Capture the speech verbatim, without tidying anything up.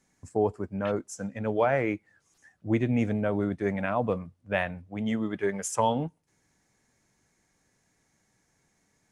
forth with notes. And in a way, we didn't even know we were doing an album then. We knew we were doing a song.